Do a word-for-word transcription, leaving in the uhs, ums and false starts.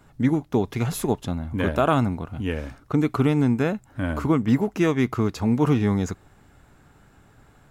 미국도 어떻게 할 수가 없잖아요. 그걸 네. 따라하는 거를. 예. 근데 그랬는데 예. 그걸 미국 기업이 그 정보를 이용해서